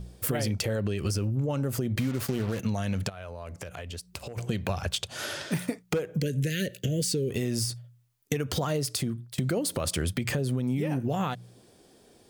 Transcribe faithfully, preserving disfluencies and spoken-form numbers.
phrasing right. terribly. It was a wonderfully, beautifully written line of dialogue that I just totally botched. but but that also is, it applies to to Ghostbusters, because when you yeah. watch